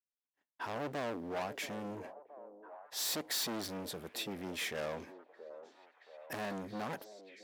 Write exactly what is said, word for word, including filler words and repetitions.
How about watching six seasons of a T V show and not